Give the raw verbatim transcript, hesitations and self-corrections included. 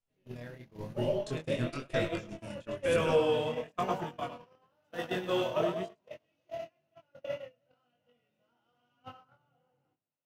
Pero, estaba flipando. Estáis viendo, ¿habéis visto?